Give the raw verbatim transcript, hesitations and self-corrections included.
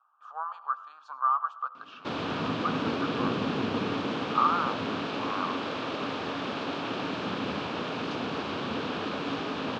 Before me were thieves and robbers, but the sheep was I am.